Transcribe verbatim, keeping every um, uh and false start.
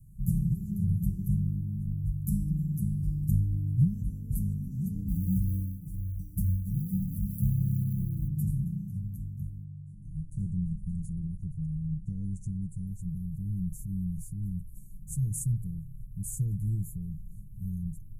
Johnny Cash and Bob Dylan singing this song. So simple and so beautiful, and